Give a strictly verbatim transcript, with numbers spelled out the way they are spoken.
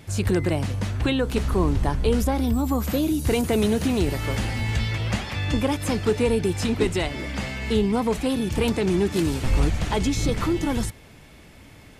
Ciclo breve. Quello che conta è usare il nuovo Fairy trenta minuti Miracle. Grazie al potere dei cinque gel, il nuovo Fairy trenta minuti Miracle agisce contro lo